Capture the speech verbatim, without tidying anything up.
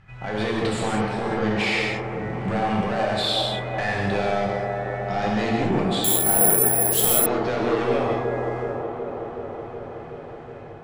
I was able to find quarter-inch brown brass, and uh, I made new ones out of it. So that worked out really well.